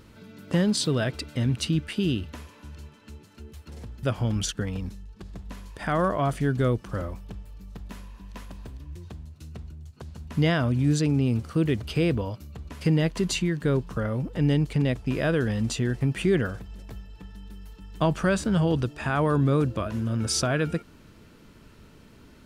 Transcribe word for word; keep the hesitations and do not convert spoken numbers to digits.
Then select M T P, the home screen. Power off your GoPro. Now, using the included cable, connect it to your GoPro and then connect the other end to your computer. I'll press and hold the power mode button on the side of the